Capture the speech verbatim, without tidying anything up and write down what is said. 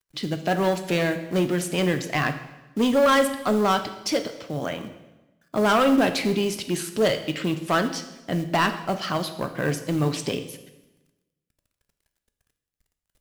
to the Federal Fair Labor Standards Act legalized unlocked tip pooling, allowing gratuities to be split between front and back of house workers in most states.